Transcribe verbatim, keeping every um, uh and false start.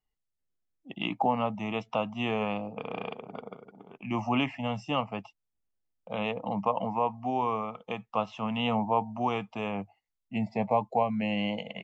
et qu'on a derrière, c'est-à-dire euh, le volet financier en fait. Euh, on va, on va beau euh, être passionné, on va beau être, euh, je ne sais pas quoi, mais